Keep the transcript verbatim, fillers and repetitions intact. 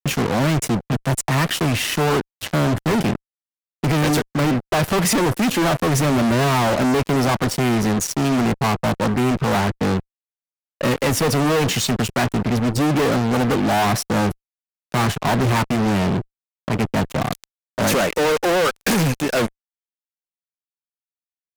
oriented, but that's actually short-term thinking. Because by, by focusing on the future, not focusing on the now, and making those opportunities and seeing when they pop up or being proactive. And, and so it's a really interesting perspective because we do get a little bit lost of, gosh, I'll be happy when I get that job. That's right. Or, or uh,